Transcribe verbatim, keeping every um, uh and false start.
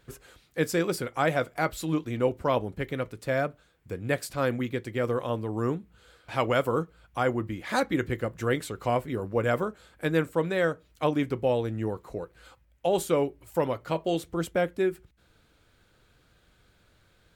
and say, listen, I have absolutely no problem picking up the tab the next time we get together on the room. However, I would be happy to pick up drinks or coffee or whatever. And then from there, I'll leave the ball in your court. Also, from a couple's perspective,